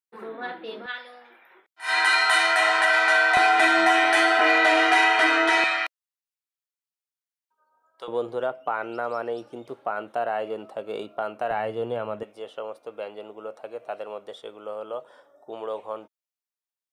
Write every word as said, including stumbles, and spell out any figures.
सुरुवाती भानु तो बंधुरा पान्ना मानेई किन्तु पान्तार आयोजन थाके। এই পান্তার আয়োজনে আমাদের যে সমস্ত ব্যঞ্জনগুলো থাকে তাদের মধ্যে সেগুলো হলো কুমড়ো ঘন্ট,